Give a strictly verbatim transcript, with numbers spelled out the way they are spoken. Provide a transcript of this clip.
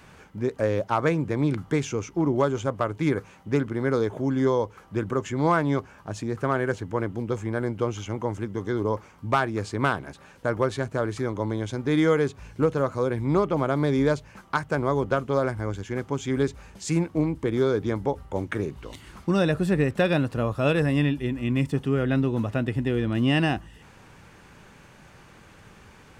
de, eh, a veinte mil pesos uruguayos a partir del primero de julio del próximo año. Así, de esta manera se pone punto final entonces a un conflicto que duró varias semanas. Tal cual se ha establecido en convenios anteriores, los trabajadores no tomarán medidas hasta no agotar todas las negociaciones posibles sin un periodo de tiempo concreto. Una de las cosas que destacan los trabajadores, Daniel, en, en esto estuve hablando con bastante gente hoy de mañana,